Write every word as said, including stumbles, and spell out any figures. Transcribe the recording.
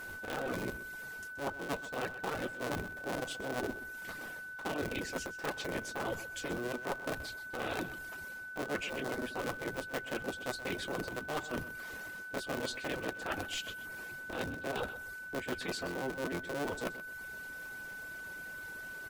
Um, that looks like quite a fun, four small colonies attaching itself to the droplet. Uh, originally, when we started looking at this picture, it was just these ones at the bottom. This one was clearly attached, and uh, we should see some more moving towards it.